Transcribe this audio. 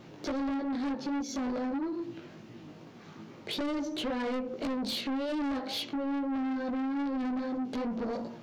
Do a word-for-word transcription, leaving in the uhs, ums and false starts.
Jalan Haji Salam, please drive in Sri Lakshmi Narayanan Temple.